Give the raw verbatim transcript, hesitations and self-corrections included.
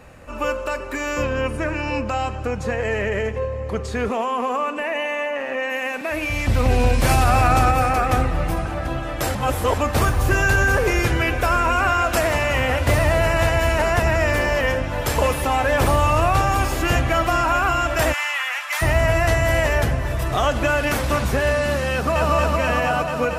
अब तक जिंदा तुझे कुछ होने नहीं दूंगा, सब कुछ ही मिटा देंगे, वो सारे होश गवा देंगे अगर तुझे हो गया कुछ।